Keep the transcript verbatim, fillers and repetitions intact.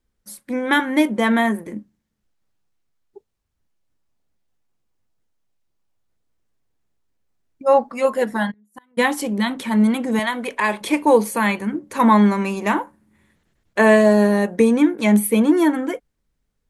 bilmem ne demezdin. Yok yok efendim. Sen gerçekten kendine güvenen bir erkek olsaydın tam anlamıyla eee, benim yani senin yanında